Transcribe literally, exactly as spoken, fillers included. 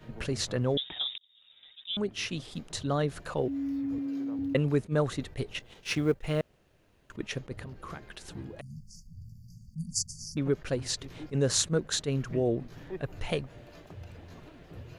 placed an oil on which she heaped live coal. Then with melted pitch, she repaired which had become cracked through air. She replaced in the smoke-stained wall a peg